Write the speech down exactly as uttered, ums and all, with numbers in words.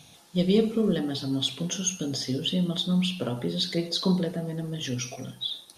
Hi havia problemes amb els punts suspensius i amb els noms propis escrits completament en majúscules.